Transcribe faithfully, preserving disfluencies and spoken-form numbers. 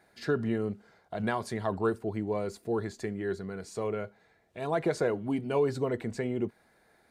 Tribune announcing how grateful he was for his ten years in Minnesota. And like I said, we know he's going to continue to